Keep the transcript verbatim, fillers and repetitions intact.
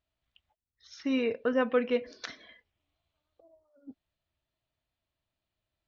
Sí, o sea, porque